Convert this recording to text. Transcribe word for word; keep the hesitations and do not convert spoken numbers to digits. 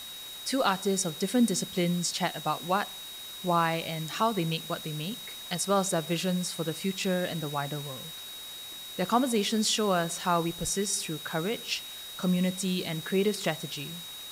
Two artists of different disciplines chat about what, why, and how they make what they make, as well as their visions for the future and the wider world. Their conversations show us how we persist through courage, community, and creative strategy,